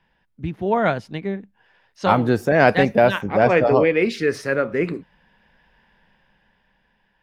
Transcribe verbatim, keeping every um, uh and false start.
before us, nigga. So I'm just saying. I think that's. that's I that's like the, the way they should set up. They can.